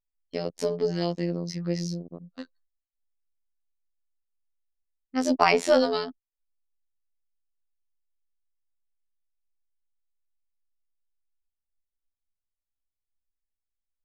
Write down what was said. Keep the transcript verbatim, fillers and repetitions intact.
就真不知道这个东西会是什么。它是白色的吗？